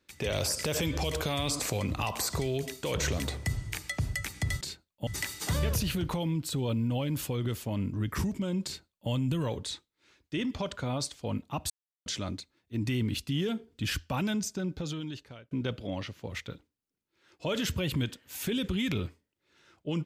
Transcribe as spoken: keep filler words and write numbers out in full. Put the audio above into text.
Der Staffing-Podcast von Absco Deutschland. Herzlich willkommen zur neuen Folge von Recruitment on the Road, dem Podcast von Absco Deutschland, in dem ich dir die spannendsten Persönlichkeiten der Branche vorstelle. Heute spreche ich mit Philipp Riedl und